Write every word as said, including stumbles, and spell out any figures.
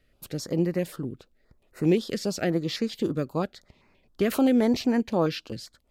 auf das Ende der Flut. Für mich ist das eine Geschichte über Gott, der von den Menschen enttäuscht ist